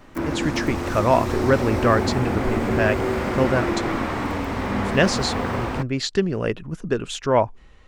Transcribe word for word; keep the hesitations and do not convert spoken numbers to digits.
Its retreat cut off, it readily darts into the paper bag held out. If necessary, it can be stimulated with a bit of straw.